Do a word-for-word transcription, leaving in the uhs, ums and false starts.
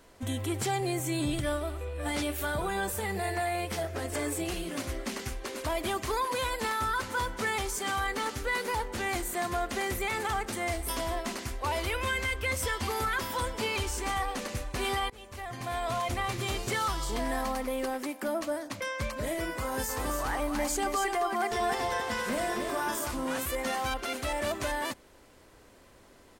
Kikichwani zero, aliyefaulu sana naye kapata zero. Majukumu yanawapa pressure, wanapenda pesa, mapenzi yanotesa. Walimu na kesho kuwafundisha, ila ni kama wanajichosha. Unawadaiwa vikoba, waendesha boda boda, wasela wapiga roba.